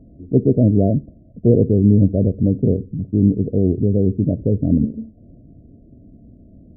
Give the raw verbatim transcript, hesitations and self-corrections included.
which is kind of loud. But if there's a new one set up to make sure the student is oh, there's always student application on them.